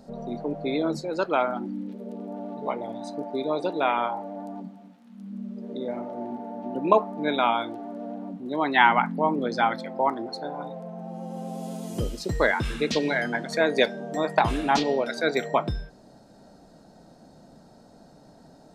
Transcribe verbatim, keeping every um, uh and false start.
thì không khí nó sẽ rất là gọi là không khí nó rất là thì, uh, nấm mốc, nên là nếu mà nhà bạn có người già trẻ con thì nó sẽ đổi cái sức khỏe. Thì cái công nghệ này nó sẽ diệt, nó tạo nano và nó sẽ diệt khuẩn.